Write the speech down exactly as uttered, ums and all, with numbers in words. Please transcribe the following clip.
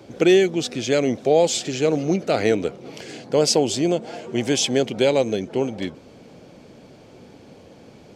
Empregos que geram impostos, que geram muita renda. Então essa usina, o investimento dela em torno de